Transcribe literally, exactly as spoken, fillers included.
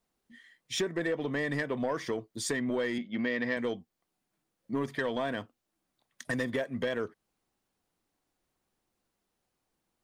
You should have been able to manhandle Marshall the same way you manhandled North Carolina, and they've gotten better.